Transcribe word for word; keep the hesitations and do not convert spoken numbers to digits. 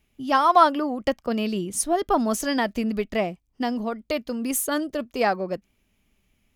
ಯಾವಾಗ್ಲೂ ಊಟದ್ ಕೊನೆಲಿ ಸ್ವಲ್ಪ ಮೊಸ್ರನ್ನ ತಿಂದ್ಬಿಟ್ರೆ ನಂಗ್ ಹೊಟ್ಟೆ ತುಂಬಿ ಸಂತೃಪ್ತಿ ಆಗೋಗತ್ತೆ.